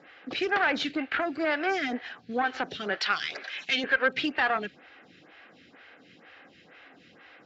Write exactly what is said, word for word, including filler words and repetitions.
computerized, you can program in once upon a time, and you could repeat that on a